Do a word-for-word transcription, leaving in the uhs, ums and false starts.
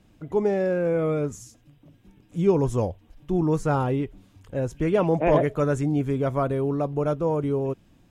come io lo so, tu lo sai, eh, spieghiamo un eh. po' che cosa significa fare un laboratorio